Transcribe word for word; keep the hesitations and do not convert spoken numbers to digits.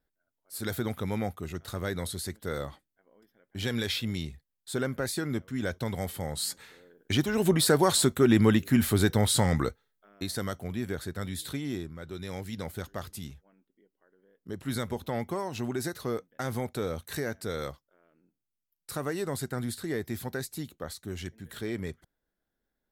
Cela fait donc un moment que je travaille dans ce secteur. J'aime la chimie. Cela me passionne depuis la tendre enfance. J'ai toujours voulu savoir ce que les molécules faisaient ensemble. Et ça m'a conduit vers cette industrie et m'a donné envie d'en faire partie. Mais plus important encore, je voulais être inventeur, créateur. Travailler dans cette industrie a été fantastique parce que j'ai pu créer mes